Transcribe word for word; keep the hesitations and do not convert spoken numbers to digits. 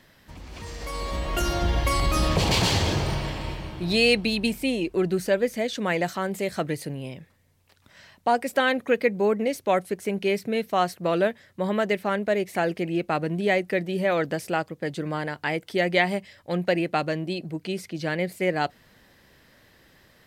ये BBC Urdu service है। शुमाइला खान से खबरें सुनिए। पाकिस्तान क्रिकेट बोर्ड ने स्पॉट फिक्सिंग केस में फास्ट बॉलर मोहम्मद इरफान पर एक साल के लिए पाबंदी आयद कर दी है और दस लाख रुपए जुर्माना आयद किया गया है। उन पर यह पाबंदी बुकीज की जानिब से राब